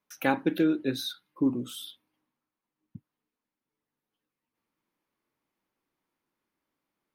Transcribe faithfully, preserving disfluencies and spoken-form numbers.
Its capital is Kudus.